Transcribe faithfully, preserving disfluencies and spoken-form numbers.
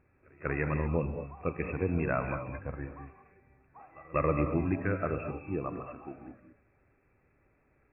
Creiem en el món perquè sabem mirar el nostre carrer. La ràdio pública ha de sortir a la plaça pública.